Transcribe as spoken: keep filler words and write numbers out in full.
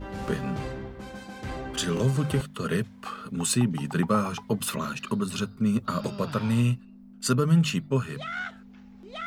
skupin. Při lovu těchto ryb musí být rybář obzvlášť obezřetný a opatrný, sebemenší pohyb